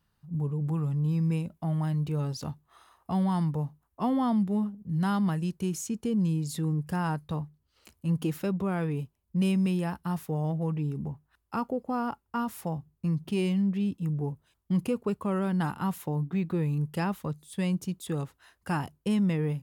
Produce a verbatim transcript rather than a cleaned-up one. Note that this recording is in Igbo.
gburugburu n'ime ọnwa ndị ọzọ. Ọnwa mbụ ọnwa mbụ na-amalite site n'izu nke atọ nke Febụwarị, na-eme ya afọ ọhụrụ Igbo. Akwụkwọ afọ nke nri Igbo nke kwekọrọ na afọ Gregori nke afọ twenty twelve ka e mere